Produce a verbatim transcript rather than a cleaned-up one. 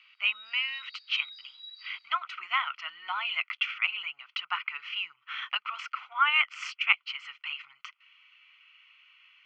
They moved gently, not without a lilac trailing of tobacco fume across quiet stretches of pavement.